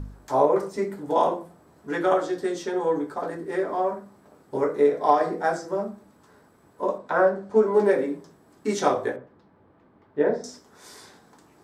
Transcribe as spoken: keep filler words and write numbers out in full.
aortic valve regurgitation, or we call it A R, or A I as well, and pulmonary, each of them. Yes?